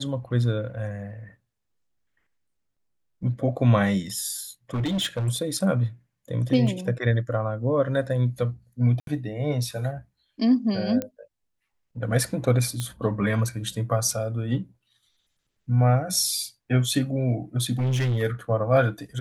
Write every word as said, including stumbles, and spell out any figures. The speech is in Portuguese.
uma coisa é, um pouco mais turística, não sei, sabe? Tem muita gente que tá Sim. querendo ir pra lá agora, né? Tá, indo- tá com muita evidência, né? Uhum. Ainda mais com todos esses problemas que a gente tem passado aí. Mas eu sigo, eu sigo um engenheiro que mora lá, já tem,